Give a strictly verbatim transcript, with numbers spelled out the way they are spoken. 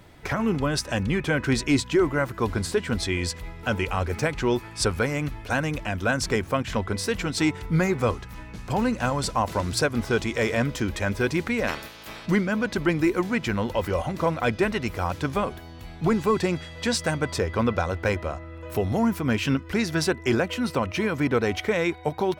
Kowloon West and New Territories East geographical constituencies and the Architectural, Surveying, Planning and Landscape Functional constituency may vote. Polling hours are from seven thirty a m to ten thirty p m Remember to bring the original of your Hong Kong identity card to vote. When voting, just stamp a tick on the ballot paper. For more information, please visit elections dot gov dot h k or call